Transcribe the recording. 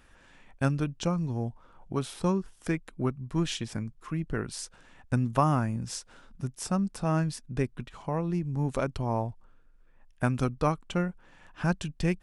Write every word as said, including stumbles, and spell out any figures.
And the jungle was so thick with bushes and creepers and vines that sometimes they could hardly move at all, and the doctor had to take